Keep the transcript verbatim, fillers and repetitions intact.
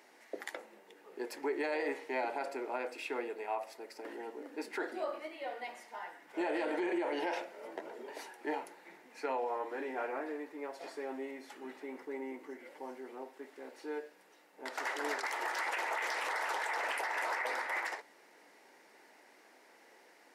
It's yeah yeah. It has to. I have to show you in the office next time you're in. It's tricky. We'll do a video next time. Yeah yeah the video yeah yeah. So um, anyhow, do I have anything else to say on these routine cleaning, preacher's plungers? I don't think that's it. That's it for you.